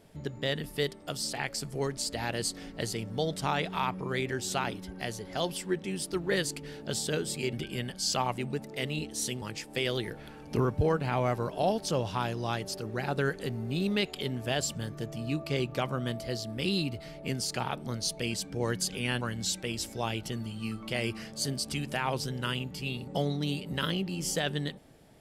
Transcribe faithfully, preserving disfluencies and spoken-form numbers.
the benefit of SaxaVord's status as a multi-operator site, as it helps reduce the risk associated in sovereignty with any single launch failure. The report, however, also highlights the rather anemic investment that the U K government has made in Scotland's spaceports and in space flight in the U K since two thousand nineteen. Only ninety-seven